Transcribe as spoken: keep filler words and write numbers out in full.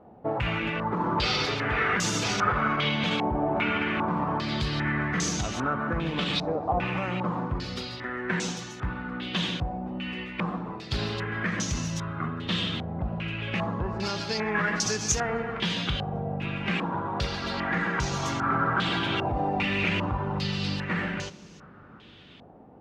I've nothing much to offer. There's nothing much to say.